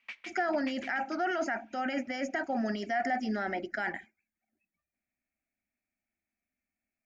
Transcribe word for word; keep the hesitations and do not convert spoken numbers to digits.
Busca unir a todos los actores de esta comunidad latinoamericana.